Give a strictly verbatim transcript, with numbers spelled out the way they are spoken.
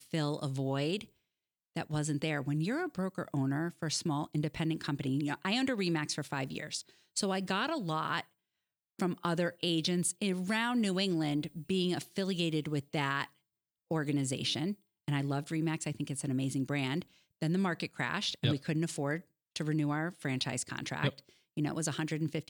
fill a void that wasn't there. When you're a broker owner for a small independent company, you know, I owned a RE/MAX for five years. So I got a lot from other agents around New England being affiliated with that organization. And I loved RE/MAX. I think it's an amazing brand. Then the market crashed and yep. we couldn't afford to renew our franchise contract. Yep. You know, it was one hundred fifty